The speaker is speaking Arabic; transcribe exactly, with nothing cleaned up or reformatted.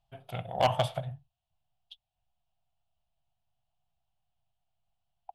وارخص حاجة.